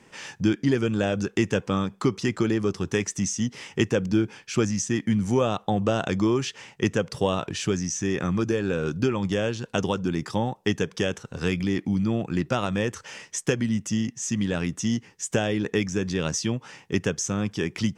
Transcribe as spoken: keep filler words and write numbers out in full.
de Eleven Labs. Étape un, copiez-collez votre texte ici. Étape deux, choisissez une voix en bas à gauche. Étape trois, choisissez un modèle de langage à droite de l'écran. Étape quatre, réglez ou non les paramètres. Stability, Similarity, Style, Exagération. Étape cinq, cliquez